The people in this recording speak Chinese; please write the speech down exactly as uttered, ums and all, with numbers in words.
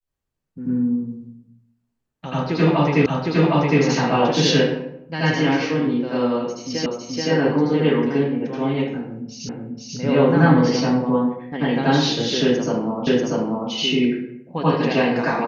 嗯，啊，就哦对啊，就哦对，我想到了，就是那既然说你的体现体现的工作内容跟你的专业可能没有那么的相关，那你当时是怎么是怎么去获得这样一个岗